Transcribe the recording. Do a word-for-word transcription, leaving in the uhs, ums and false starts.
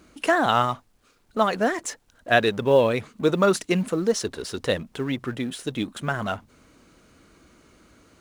"Car, like that," added the boy, with a most infelicitous attempt to reproduce the Duke's manner.